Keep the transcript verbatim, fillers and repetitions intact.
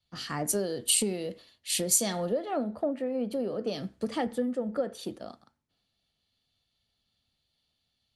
孩子去实现。我觉得这种控制欲就有点不太尊重个体的